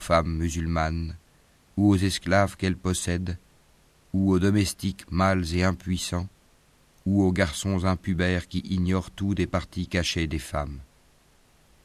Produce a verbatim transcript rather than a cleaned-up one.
femmes musulmanes, ou aux esclaves qu'elles possèdent, ou aux domestiques mâles et impuissants, ou aux garçons impubères qui ignorent tout des parties cachées des femmes.